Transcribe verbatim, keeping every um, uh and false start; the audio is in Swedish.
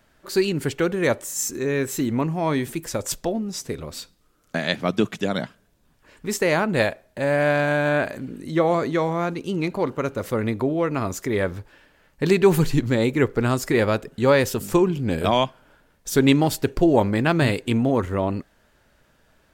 Så införstod det att Simon har ju fixat spons till oss. Nej, vad duktig han är. Visst är han det. Eh, jag, jag hade ingen koll på detta förrän igår när han skrev, eller då var det ju med i gruppen när han skrev att jag är så full nu. Ja. Så ni måste påminna mig imorgon.